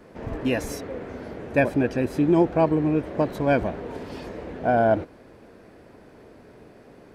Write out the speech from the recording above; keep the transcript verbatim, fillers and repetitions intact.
Yes, definitely. I see no problem with it whatsoever. Uh,